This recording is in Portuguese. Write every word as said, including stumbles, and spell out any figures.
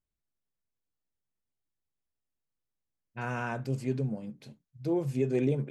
Ah, duvido muito. Duvido. Ele